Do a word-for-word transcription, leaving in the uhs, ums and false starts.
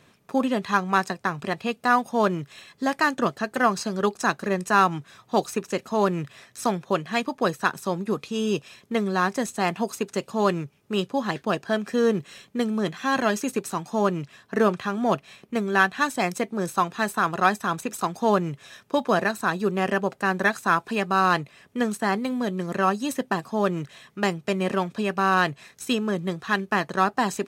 ผู้ที่เดินทางมาจากต่างประเทศเก้าคนและการตรวจคัดกรองเชิงรุกจากเรือนจำหกสิบเจ็ดคนส่งผลให้ผู้ป่วยสะสมอยู่ที่ หนึ่งล้านเจ็ดแสนหกสิบเจ็ด คนมีผู้หายป่วยเพิ่มขึ้น หนึ่งพันห้าร้อยสี่สิบสอง คนรวมทั้งหมด หนึ่งล้านห้าแสนเจ็ดหมื่นสองพันสามร้อยสามสิบสอง คนผู้ป่วยรักษาอยู่ในระบบการรักษาพยาบาล หนึ่งแสนหนึ่งหมื่นหนึ่งร้อยยี่สิบแปด คนแบ่งเป็นในโรงพยาบาล สี่หมื่นหนึ่งพันแปดร้อยแปดสิบ